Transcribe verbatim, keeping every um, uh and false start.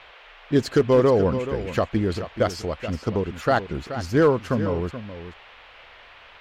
It's Kubota it's Orange Day. Shop the year's best selection of Kubota tractors, zero-turn mowers,